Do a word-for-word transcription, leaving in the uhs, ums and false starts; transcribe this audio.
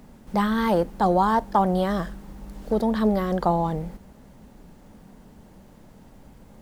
ได้แต่ว่าตอนเนี้ยกูต้องทำงานก่อน